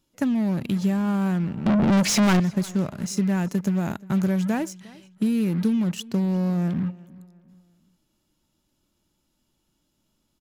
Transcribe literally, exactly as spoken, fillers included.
Поэтому я максимально хочу себя от этого ограждать и думать, что